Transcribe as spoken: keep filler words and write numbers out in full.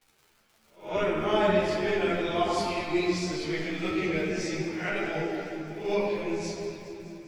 What a ride it's been over the last few weeks as we've been looking at this incredible book. And